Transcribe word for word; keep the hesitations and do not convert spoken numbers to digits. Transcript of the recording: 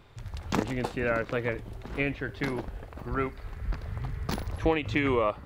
As you can see there, it's like an inch or two group. twenty-two uh,